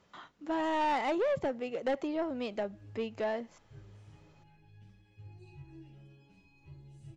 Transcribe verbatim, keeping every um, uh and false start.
But I guess the big the teacher who made the biggest